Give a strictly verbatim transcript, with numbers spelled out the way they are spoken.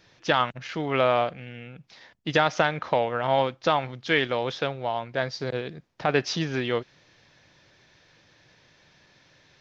讲述了嗯一家三口，然后丈夫坠楼身亡，但是他的妻子有